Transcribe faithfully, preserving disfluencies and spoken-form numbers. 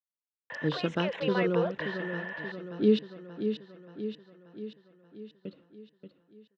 O Shabbat to the Lord. You should, you should, you should, you should, you should.